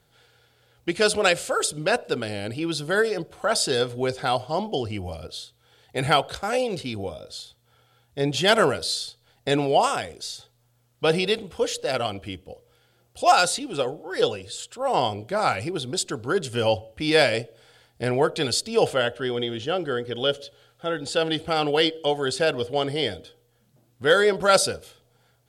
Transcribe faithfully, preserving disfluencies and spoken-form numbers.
Because when I first met the man, he was very impressive with how humble he was and how kind he was and generous and wise. But he didn't push that on people. Plus, he was a really strong guy. He was Mister Bridgeville, P A, and worked in a steel factory when he was younger and could lift one hundred seventy pound weight over his head with one hand. Very impressive.